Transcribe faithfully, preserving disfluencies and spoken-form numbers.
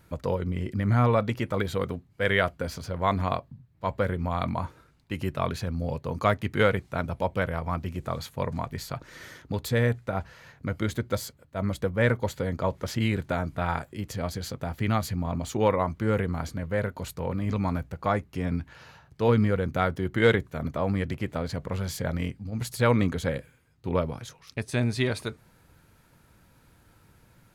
toimii, niin mehän ollaan digitalisoitu periaatteessa se vanha paperimaailma digitaaliseen muotoon. Kaikki pyörittää niitä paperia vaan digitaalisessa formaatissa. Mutta se, että me pystyttäisiin tämmöisten verkostojen kautta siirtämään tämä itse asiassa tämä finanssimaailma suoraan pyörimään sinne verkostoon ilman, että kaikkien toimijoiden täytyy pyörittää näitä omia digitaalisia prosesseja, niin mun mielestä se on niin kuin se tulevaisuus. Et sen sijasta